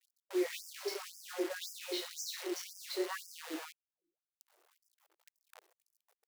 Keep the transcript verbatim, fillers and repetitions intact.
Negotiations continue tonight.